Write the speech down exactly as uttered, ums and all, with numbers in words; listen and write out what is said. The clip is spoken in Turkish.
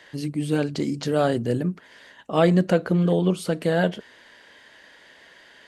Bizi güzelce icra edelim. Aynı takımda olursak eğer